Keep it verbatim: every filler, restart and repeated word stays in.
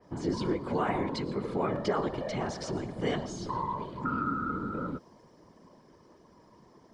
is required to perform delicate tasks like this.